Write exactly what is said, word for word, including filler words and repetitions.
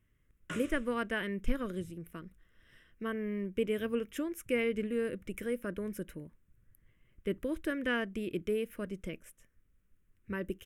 Later war da ein Terrorregime von. Man bei der Revolutionsgeld die Lühe üb die Gräfer donze to. Det brucht ihm da die Idee vor die Text. Mal